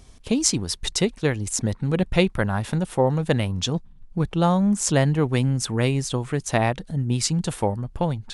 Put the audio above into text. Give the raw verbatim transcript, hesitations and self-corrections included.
Casey was particularly smitten with a paper knife in the form of an angel, with long, slender wings raised over its head and meeting to form a point.